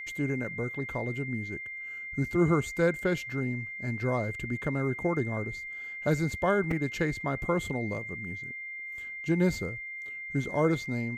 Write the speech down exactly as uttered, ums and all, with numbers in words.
student at Berklee College of Music, who through her steadfast dream and drive to become a recording artist has inspired me to chase my personal love of music. Janissa, whose artist name